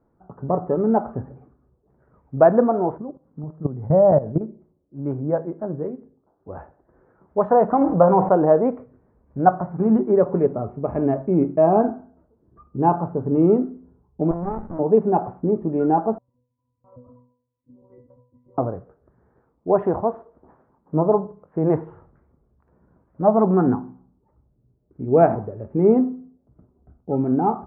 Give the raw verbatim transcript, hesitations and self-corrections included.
أكبر ثمن ناقص ثلاثة. بعد لما نوصلوا نوصلوا لهذه اللي هي ان زائد واحد. واش رايكم باه نوصل لهذيك؟ ناقص اثنين الى كل طرف، صبح لنا اي ان ناقص اثنين ومن نضيف ناقص اثنين تولي ناقص نضرب. واش يخص؟ نضرب في نصف، نضرب منا في واحد على اثنين ومنا